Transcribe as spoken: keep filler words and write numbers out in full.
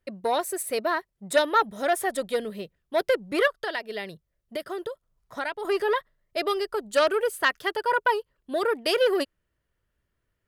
ଏ bus ସେବା ଜମା ଭରସାଯୋଗ୍ୟ ନୁହେଁ, ମୋତେ ବିରକ୍ତ ଲାଗିଲାଣି। ଦେଖନ୍ତୁ, ଖରାପ ହୋଇଗଲା ଏବଂ ଏକ ଜରୁରୀ ସାକ୍ଷାତକାର ପାଇଁ ମୋର ଡେରି ହୋଇ